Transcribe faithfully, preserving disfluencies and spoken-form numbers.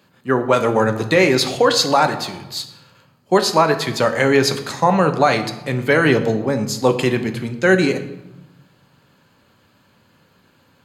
Your weather word of the day is horse latitudes. Horse latitudes are areas of calmer light and variable winds located between thirty